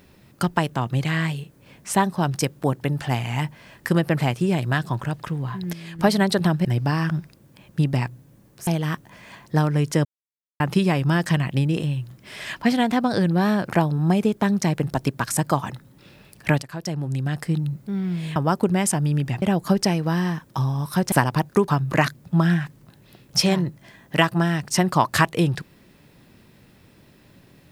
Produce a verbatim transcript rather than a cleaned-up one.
ก็ไปต่อไม่ได้สร้างความเจ็บปวดเป็นแผลคือมันเป็นแผลที่ใหญ่มากของครอบครัวเพราะฉะนั้นจนทำให้ไหนบ้างมีแบบใส่ละเราเลยเจอการที่ใหญ่มากขนาดนี้นี่เองเพราะฉะนั้นถ้าบังเอิญว่าเราไม่ได้ตั้งใจเป็นปฏิปักษ์ซะก่อนเราจะเข้าใจมุมนี้มากขึ้นถามว่าคุณแม่สามีมีแบบให้เราเข้าใจว่าอ๋อเข้าใจสารพัดรูปความรักมากเช่นรักมากฉันขอคัดเองทุก